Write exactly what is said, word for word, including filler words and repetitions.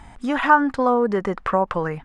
You haven't loaded it properly.